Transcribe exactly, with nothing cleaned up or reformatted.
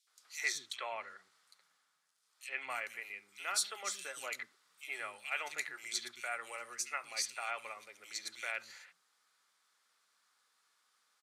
his daughter, in my opinion. Not so much that, like, you know, I don't think her music's bad or whatever. It's not my style, but I don't think the music's bad.